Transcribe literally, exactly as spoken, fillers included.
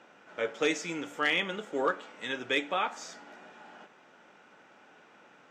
by placing the frame and the fork into the bake box.